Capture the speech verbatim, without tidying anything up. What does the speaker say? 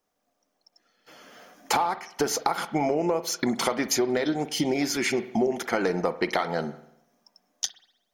Tag des achten Monats im traditionellen chinesischen Mondkalender begangen.